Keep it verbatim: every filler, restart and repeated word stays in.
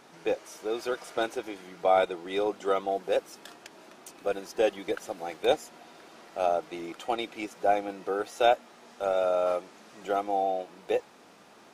bits. Those are expensive if you buy the real Dremel bits, but instead you get something like this, uh, the twenty piece diamond burr set uh, Dremel bit